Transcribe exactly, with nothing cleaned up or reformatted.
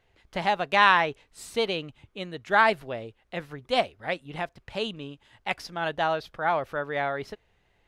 to have a guy sitting in the driveway every day, right? You'd have to pay me X amount of dollars per hour for every hour he sits.